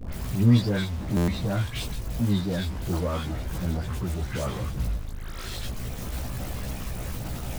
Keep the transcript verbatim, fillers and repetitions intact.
Minden újság igen további ennek a közös vállalatnak.